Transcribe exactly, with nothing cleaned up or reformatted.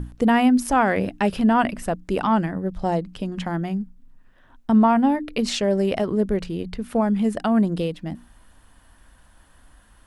"Then I am sorry I cannot accept the honor," replied King Charming. "A monarch is surely at liberty to form his own engagement."